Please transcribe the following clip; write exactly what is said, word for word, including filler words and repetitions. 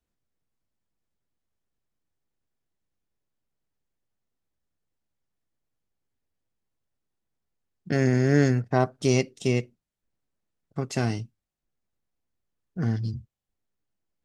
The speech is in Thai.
อืมครับเกตเกตเข้าใจอ่า